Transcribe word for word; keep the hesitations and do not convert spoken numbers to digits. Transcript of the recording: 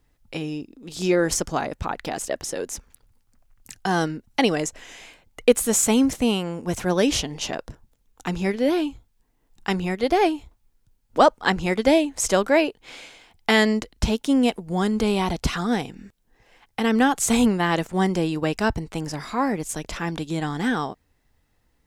a year supply of podcast episodes. Um, anyways, it's the same thing with relationship. I'm here today. I'm here today. Well, I'm here today. Still great. And taking it one day at a time. And I'm not saying that if one day you wake up and things are hard, it's like time to get on out.